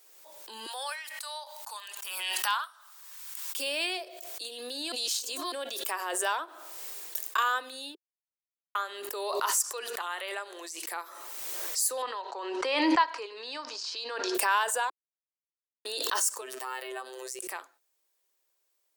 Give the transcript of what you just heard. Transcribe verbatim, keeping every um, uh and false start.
molto contenta che il mio vicino di casa ami tanto ascoltare la musica. Sono contenta che il mio vicino di casa ami ascoltare la musica.